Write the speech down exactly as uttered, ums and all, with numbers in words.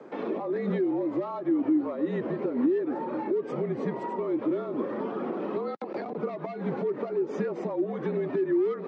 Além de Rosário do Ivaí, Pitangueiras, outros municípios que estão entrando. Então é, é um trabalho de fortalecer a saúde no interior